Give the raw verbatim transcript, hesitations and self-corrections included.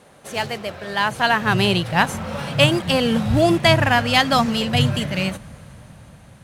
Desde Plaza Las Américas en el Junte Radial dos mil veintitrés.